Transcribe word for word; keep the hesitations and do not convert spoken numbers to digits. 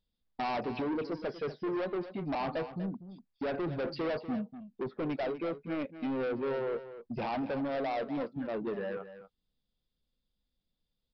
हाँ, तो जो भी बच्चा सक्सेसफुल हुआ तो उसकी माँ का खून या तो उस बच्चे का खून उसको निकाल के उसमें जो ध्यान करने वाला आदमी है उसमें डाल दिया जाएगा।